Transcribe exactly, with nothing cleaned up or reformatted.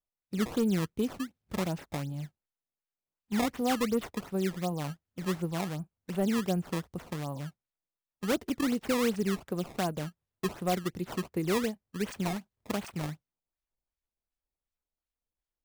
Весенняя песнь прорастания. Мать Лада дочку свою звала, зазывала, за ней гонцов посылала. Вот и прилетела из Рийского сада, из свадьбы пречистой Лёля весна красна.